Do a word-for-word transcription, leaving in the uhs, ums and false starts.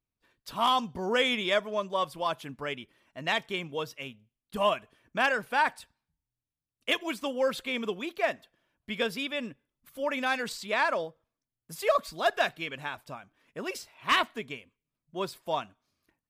Tom Brady. Everyone loves watching Brady. And that game was a dud. Matter of fact, it was the worst game of the weekend. Because even 49ers Seattle, the Seahawks led that game at halftime. At least half the game was fun.